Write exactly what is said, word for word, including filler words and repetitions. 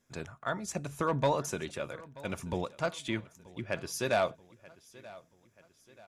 armies had to throw bullets at each other, and if a bullet touched you, you had to sit out.